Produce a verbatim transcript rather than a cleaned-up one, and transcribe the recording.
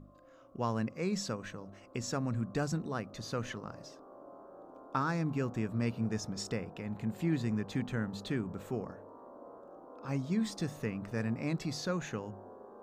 while an asocial is someone who doesn't like to socialize. I am guilty of making this mistake and confusing the two terms too before. I used to think that an antisocial